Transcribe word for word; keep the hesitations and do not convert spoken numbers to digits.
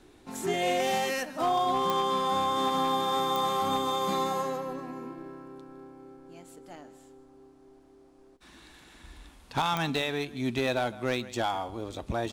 Sit home. Yes, it does. Tom and Debbie, you did a great job. It was a pleasure.